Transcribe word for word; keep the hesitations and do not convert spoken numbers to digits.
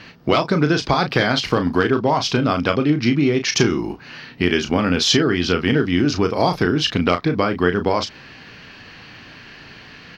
Welcome to this podcast from Greater Boston on W G B H two. It is one in a series of interviews with authors conducted by Greater Boston.